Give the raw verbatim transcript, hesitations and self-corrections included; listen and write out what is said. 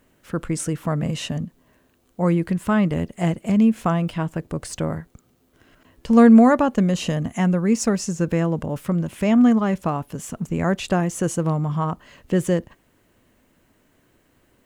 for Priestly Formation, or you can find it at any fine Catholic bookstore. To learn more about the mission and the resources available from the Family Life Office of the Archdiocese of Omaha, visit